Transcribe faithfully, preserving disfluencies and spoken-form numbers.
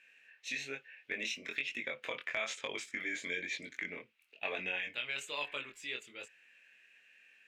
Siehst du, wenn ich ein richtiger Podcast-Host gewesen wäre, hätte ich es mitgenommen. Aber nein. Dann wärst du auch bei Lucia zu Gast.